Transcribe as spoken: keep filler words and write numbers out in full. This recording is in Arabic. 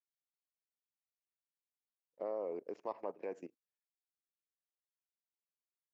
آه، اسمه أحمد غازي.